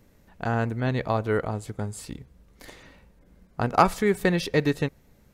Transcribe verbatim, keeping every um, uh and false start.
and many other, as you can see. And after you finish editing